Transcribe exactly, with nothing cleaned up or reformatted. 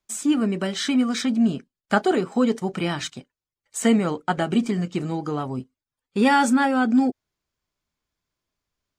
красивыми большими лошадьми, которые ходят в упряжке. Сэмюэл одобрительно кивнул головой. «Я знаю одну